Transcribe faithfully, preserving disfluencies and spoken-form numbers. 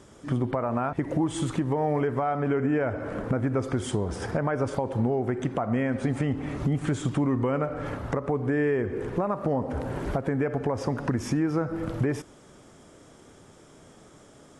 do Paraná, recursos que vão levar a melhoria na vida das pessoas. É mais asfalto novo, equipamentos, enfim, infraestrutura urbana para poder, lá na ponta, atender a população que precisa desse